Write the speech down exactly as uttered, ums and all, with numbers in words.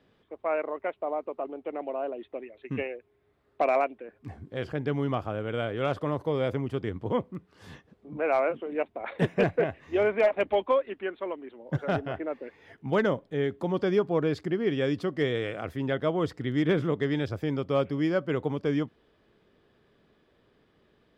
jefa de Roca estaba totalmente enamorada de la historia, así que para adelante. Es gente muy maja, de verdad. Yo las conozco desde hace mucho tiempo. Mira, a ver, ya está. Yo desde hace poco y pienso lo mismo, o sea, imagínate. Bueno, eh, ¿cómo te dio por escribir? Ya he dicho que, al fin y al cabo, escribir es lo que vienes haciendo toda tu vida, pero ¿cómo te dio